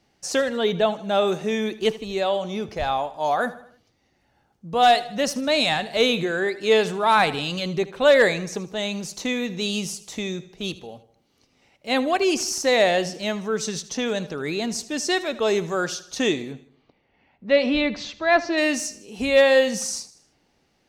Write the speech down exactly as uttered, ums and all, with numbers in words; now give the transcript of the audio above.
Certainly don't know who Ithiel and Ucal are, but this man, Agur, is writing and declaring some things to these two people. And what he says in verses two and three, and specifically verse two, that he expresses his